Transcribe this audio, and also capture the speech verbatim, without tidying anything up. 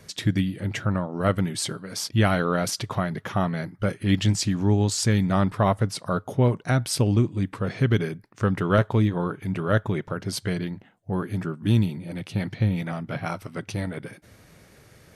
to the Internal Revenue Service. The I R S declined to comment, but agency rules say nonprofits are, quote, absolutely prohibited from directly or indirectly participating or intervening in a campaign on behalf of a candidate.